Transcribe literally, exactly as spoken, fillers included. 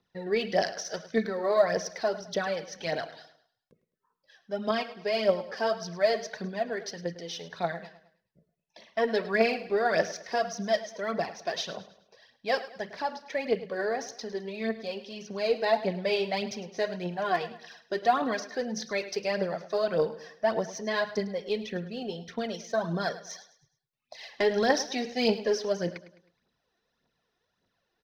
and redux of Figueroa's Cubs-Giants getup. The Mike Vail Cubs-Reds commemorative edition card. And the Ray Burris Cubs-Mets throwback special. Yep, the Cubs traded Burris to the New York Yankees way back in May nineteen seventy-nine, but Donruss couldn't scrape together a photo that was snapped in the intervening twenty-some months. And lest you think this was a